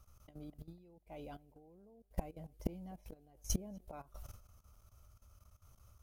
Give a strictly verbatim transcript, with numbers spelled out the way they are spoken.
Namibio kaj Angolo kaj entenas la nacian parko.